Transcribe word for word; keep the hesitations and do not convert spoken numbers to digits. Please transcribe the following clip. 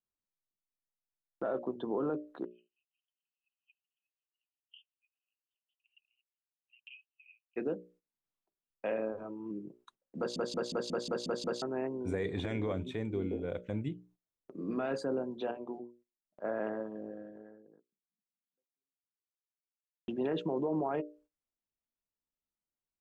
لا كنت بقول لك. كده. آم، بس بس بس بس بس بس بس بس انا يعني زي جانجو انشيند في والافلام دي. مثلا جانجو. آه، بيناقش موضوع معين.